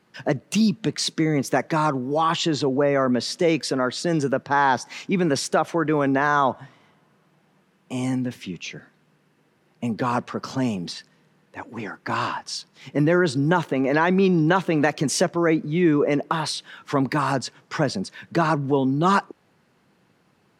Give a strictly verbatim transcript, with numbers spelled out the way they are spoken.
A deep experience that God washes away our mistakes and our sins of the past, even the stuff we're doing now and the future. And God proclaims that we are God's. And there is nothing, and I mean nothing, that can separate you and us from God's presence. God will not